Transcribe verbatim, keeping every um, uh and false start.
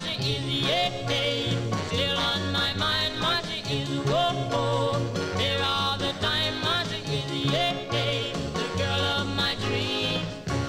is yet day. Still on my mind, Marcia is whoa. There all the time, Marcia is yet day.